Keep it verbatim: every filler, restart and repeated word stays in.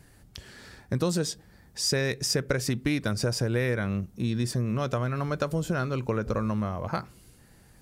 Entonces, se, se precipitan, se aceleran y dicen, no, esta vaina no me está funcionando, el colesterol no me va a bajar.